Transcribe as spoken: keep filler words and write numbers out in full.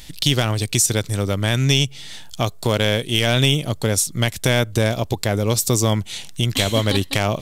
Kívánom, hogyha ki szeretnél oda menni, akkor élni, akkor ezt megtehet, de apukáddal osztozom, inkább Ameriká,